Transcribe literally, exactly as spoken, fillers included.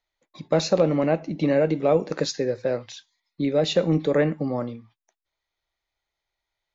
Hi passa l'anomenat Itinerari Blau de Castelldefels i hi baixa un torrent homònim.